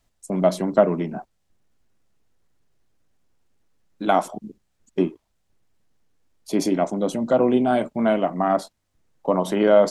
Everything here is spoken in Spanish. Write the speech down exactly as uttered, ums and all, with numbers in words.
Fundación Carolina. La, fu- sí, sí, sí, la Fundación Carolina es una de las más conocidas